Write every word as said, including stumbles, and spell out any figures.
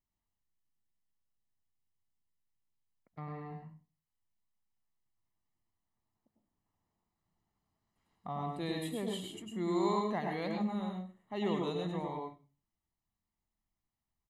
嗯啊，对，确实，就比如感觉他们还有的那种。